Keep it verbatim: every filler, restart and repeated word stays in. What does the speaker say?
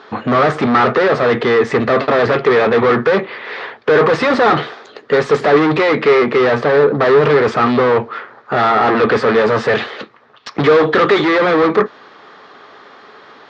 no lastimarte, o sea, de que sienta otra vez la actividad de golpe. Pero pues sí, o sea, este, está bien que, que, que ya está, vayas regresando a, a lo que solías hacer. Yo creo que yo ya me voy porque